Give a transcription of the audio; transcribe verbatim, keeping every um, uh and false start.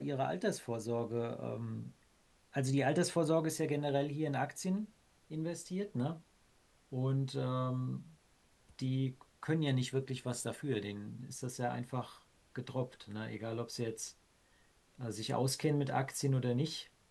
Ihre Altersvorsorge, ähm, also die Altersvorsorge ist ja generell hier in Aktien investiert, ne? Und ähm, die können ja nicht wirklich was dafür. Denen ist das ja einfach gedroppt, ne? Egal, ob sie jetzt äh, sich auskennen mit Aktien oder nicht.